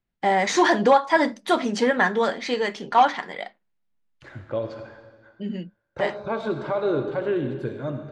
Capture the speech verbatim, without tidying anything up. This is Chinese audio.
呃，书很多，他的作品其实蛮多的，是一个挺高产的人。高产。嗯哼，他对。他是他的他是以怎样